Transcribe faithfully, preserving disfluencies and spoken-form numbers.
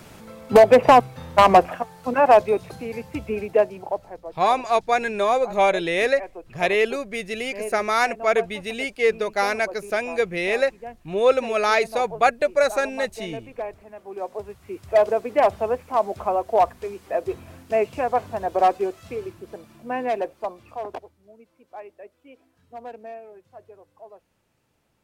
हम अपन नव घर लेल घरेलू बिजलीक सामान पर बिजली के दोकानक संग भेल मोल मोलाइ सँ बड्ड प्रसन्न छी।